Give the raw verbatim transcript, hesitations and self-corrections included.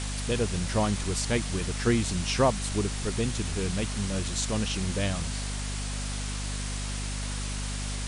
better than trying to escape where the trees and shrubs would have prevented her making those astonishing bounds.